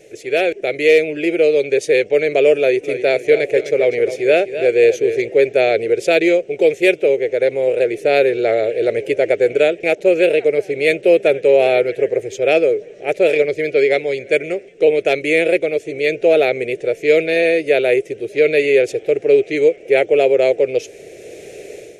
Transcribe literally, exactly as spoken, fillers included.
También un libro donde se pone en valor las distintas acciones que ha hecho la universidad desde su cincuenta aniversario, un concierto que queremos realizar en la, en la Mezquita Catedral, actos de reconocimiento tanto a nuestro profesorado, actos de reconocimiento digamos interno, como también reconocimiento a las administraciones y a las instituciones y al sector productivo que ha colaborado con nosotros.